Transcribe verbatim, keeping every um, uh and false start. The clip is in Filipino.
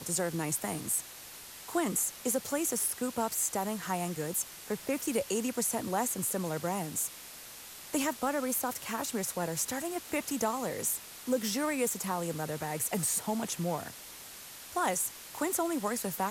deserve nice things. Quince is a place to scoop up stunning high-end goods for fifty to eighty percent less than similar brands. They have buttery soft cashmere sweaters starting at fifty dollars, luxurious Italian leather bags, and so much more. Plus, Quince only works with